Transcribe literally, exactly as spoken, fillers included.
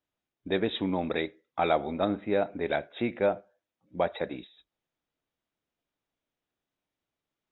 Debe su nombre a la abundancia de la "Chica Baccharis".